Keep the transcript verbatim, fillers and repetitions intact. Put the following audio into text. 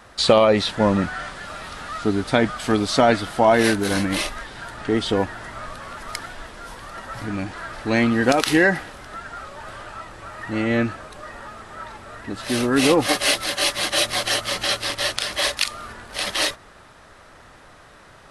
size for me, for the type, for the size of fire that I make. Okay, so I'm gonna lanyard up here, and let's give her a go.